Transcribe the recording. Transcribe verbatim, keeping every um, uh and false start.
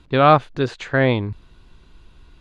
Get off this train.